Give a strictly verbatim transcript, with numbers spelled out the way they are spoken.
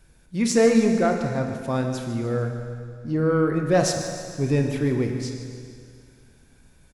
You say you've got to have the funds for your, your investment within three weeks.